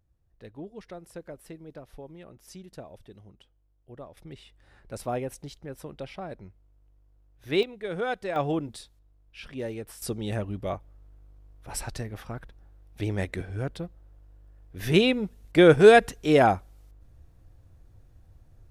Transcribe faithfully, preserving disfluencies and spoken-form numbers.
Der Guru stand circa zehn Meter vor mir und zielte auf den Hund. Oder auf mich. Das war jetzt nicht mehr zu unterscheiden. »Wem gehört der Hund?« schrie er jetzt zu mir herüber. Was hat er gefragt? Wem er gehörte? »Wem gehört er?«